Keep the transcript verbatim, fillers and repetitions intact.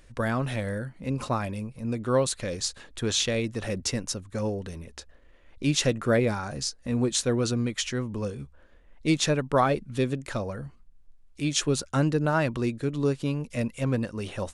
brown hair inclining, in the girl's case, to a shade that had tints of gold in it. Each had gray eyes, in which there was a mixture of blue. Each had a bright, vivid color. Each was undeniably good-looking and eminently healthy.